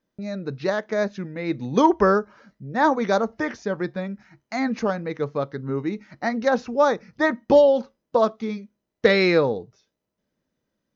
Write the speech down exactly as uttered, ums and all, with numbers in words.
and the jackass who made Looper. Now we gotta fix everything and try and make a fucking movie. And guess what? They both fucking failed.